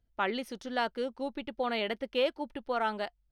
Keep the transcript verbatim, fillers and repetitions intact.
பள்ளி சுற்றுலாக்கு கூப்பிட்டு போன இடத்துக்கே கூப்ட்டு போறாங்க.